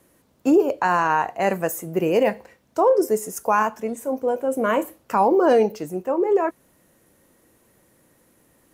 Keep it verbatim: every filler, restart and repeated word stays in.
E a erva cidreira, todos esses quatro, eles são plantas mais calmantes, então melhor